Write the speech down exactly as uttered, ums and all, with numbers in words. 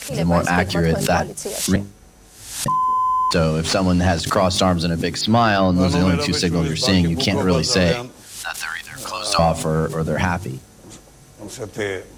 the more accurate that. So if someone has crossed arms and a big smile, and those are the only two signals you're seeing, you can't really say that they're either closed off or, or they're happy.